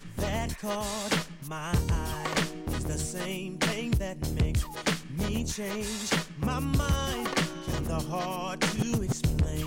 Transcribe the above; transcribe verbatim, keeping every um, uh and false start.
that caught my eye is the same thing that makes me change my mind. Kinda hard to explain.